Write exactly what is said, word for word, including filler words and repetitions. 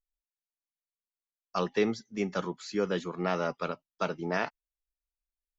El temps d'interrupció de jornada per per dinar